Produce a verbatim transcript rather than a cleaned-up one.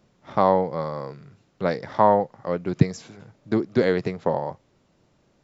how um like how I will do things do do everything for